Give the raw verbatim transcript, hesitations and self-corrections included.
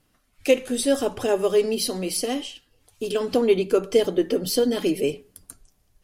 Quelques heures après avoir émis son message, il entend l'hélicoptère de Thompson arriver.